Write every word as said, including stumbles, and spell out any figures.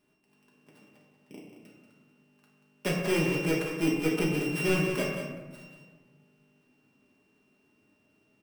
Такая же, как ты, как и девчонка.